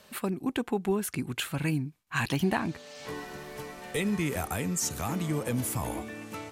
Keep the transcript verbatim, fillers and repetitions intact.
von Ute Poburski und Schwerin. Herzlichen Dank. N D R eins Radio M V